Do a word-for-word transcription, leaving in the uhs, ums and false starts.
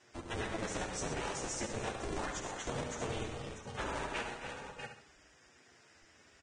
Sticking up the March twenty twenty